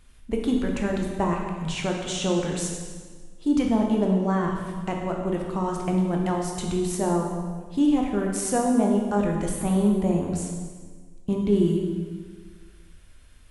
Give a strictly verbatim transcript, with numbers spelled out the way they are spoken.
The keeper turned his back and shrugged his shoulders. He did not even laugh at what would have caused anyone else to do so. He had heard so many utter the same things. Indeed,